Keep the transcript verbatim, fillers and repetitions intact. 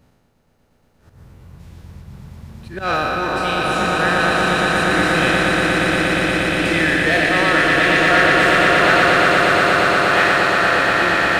two thousand fourteen